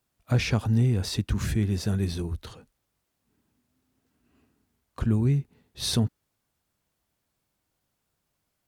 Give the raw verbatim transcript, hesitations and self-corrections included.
acharnés à s'étouffer les uns les autres. Chloé sent